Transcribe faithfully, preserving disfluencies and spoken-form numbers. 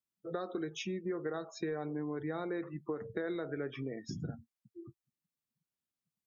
Lodato l'eccidio grazie al memoriale di Portella della Ginestra.